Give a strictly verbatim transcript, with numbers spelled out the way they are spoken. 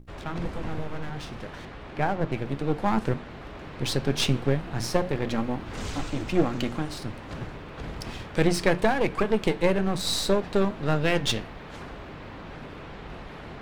tramite una nuova nascita. Galati capitolo quattro, versetto cinque a sette, leggiamo in più anche questo. Per riscattare quelli che erano sotto la legge,